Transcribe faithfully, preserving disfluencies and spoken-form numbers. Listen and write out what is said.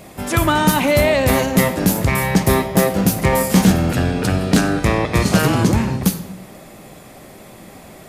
To my head.